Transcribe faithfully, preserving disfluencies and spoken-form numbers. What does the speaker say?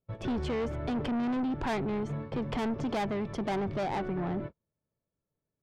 teachers, and community partners could come together to benefit everyone.